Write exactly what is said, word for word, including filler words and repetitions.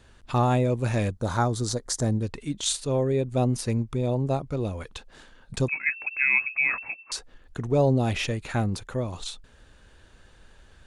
High overhead the houses extended, each story advancing beyond that below it, until the could well nigh shake hands across.